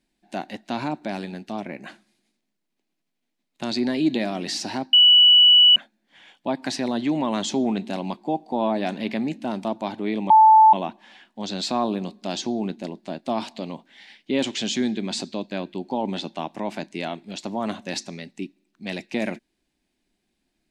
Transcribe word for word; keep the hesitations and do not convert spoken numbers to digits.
että, että tämä on häpeällinen tarina. Tämä on siinä ideaalissa häpeällinen. Vaikka siellä on Jumalan suunnitelma koko ajan, eikä mitään tapahdu ilman Jumala on sen sallinut tai suunnitellut tai tahtonut. Jeesuksen syntymässä toteutuu kolmesataa profetiaa, joista vanha testamentti meille kertoo.